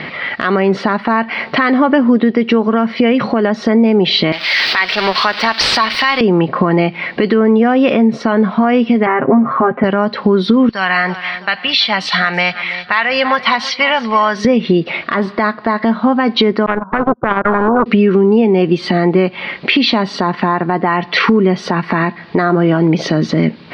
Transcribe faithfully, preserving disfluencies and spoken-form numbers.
اما این سفر تنها به حدود جغرافیایی خلاصه نمیشه، بلکه مخاطب سفری میکنه به دنیای انسانهایی که در اون خاطرات حضور دارند و بیش از همه برای ما تصویر واضحی از دغدغه ها و جدال‌های درونی و بیرونی نویسنده پیش از سفر و در طول سفر نمایان میسازه.